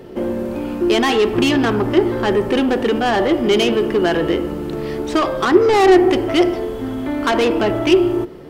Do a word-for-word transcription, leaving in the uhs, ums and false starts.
ஏன்னா எப்படியும் நமக்கு அது திரும்ப திரும்ப அது நினைவுக்கு வருது. ஸோ அந்நேரத்துக்கு அதை பற்றி